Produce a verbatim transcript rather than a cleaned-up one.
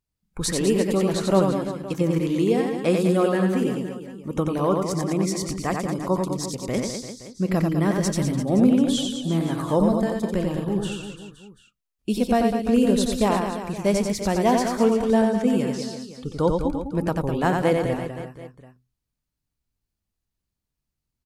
που σε λίγα κιόλας χρόνια η Δενδρυλία έγινε Ολλανδία, με τον λαό της να μένει σε σπιτάκια με κόκκινες σκεπές, με καμινάδες και ανεμόμυλους, με αναχώματα και πελαργούς. Είχε πάρει πλήρως πια τη θέση της παλιάς Χολπουλανδίας, του τόπου με τα πολλά δέντρα.